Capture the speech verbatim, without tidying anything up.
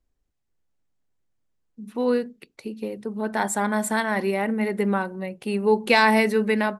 वो ठीक है, तो बहुत आसान आसान आ रही है यार मेरे दिमाग में कि वो क्या है जो बिना